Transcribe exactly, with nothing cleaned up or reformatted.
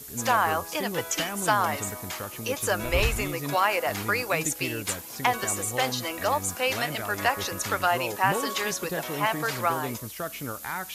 style in a petite size. It's amazingly quiet at freeway speeds, and the suspension engulfs pavement imperfections, providing passengers with a pampered ride.